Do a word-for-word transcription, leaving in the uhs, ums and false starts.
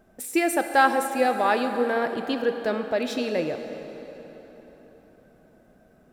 अस्य सप्ताहस्य वायुगुण इतिवृत्तं परिशीलय